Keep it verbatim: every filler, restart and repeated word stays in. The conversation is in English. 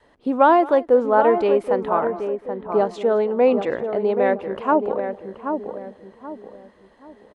He rides like those latter-day centaurs, the Australian ranger and the American cowboy.